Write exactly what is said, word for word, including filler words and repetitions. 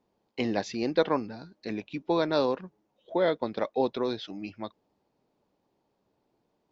En la siguiente ronda, el equipo ganador juega contra otro de su misma.